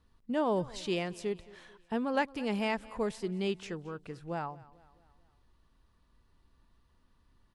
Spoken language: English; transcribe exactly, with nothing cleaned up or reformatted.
"No," she answered. "I'm electing a half course in nature work as well."